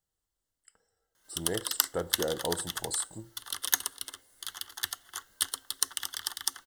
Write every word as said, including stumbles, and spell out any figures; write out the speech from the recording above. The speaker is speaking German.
Zunächst stand hier ein Außenposten.